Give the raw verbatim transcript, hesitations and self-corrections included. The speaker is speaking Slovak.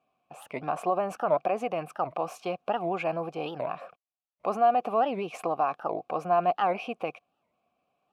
keď má Slovensko na prezidentskom poste prvú ženu v dejinách. Poznáme tvorivých Slovákov, poznáme architekt.